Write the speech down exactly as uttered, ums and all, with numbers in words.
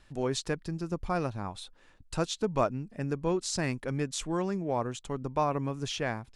The boy stepped into the pilot house, touched a button, and the boat sank amid swirling waters toward the bottom of the shaft.